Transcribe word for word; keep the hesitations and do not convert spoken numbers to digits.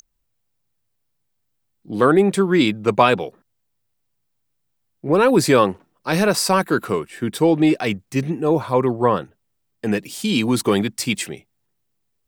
Learning to read the Bible. When I was young, I had a soccer coach who told me I didn't know how to run, and that he was going to teach me.